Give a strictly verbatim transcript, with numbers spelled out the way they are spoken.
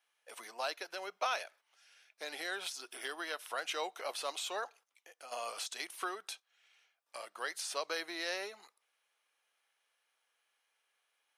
If we like it, then we buy it. And here's the, here we have French oak of some sort, uh, state fruit, uh, great sub-A V A,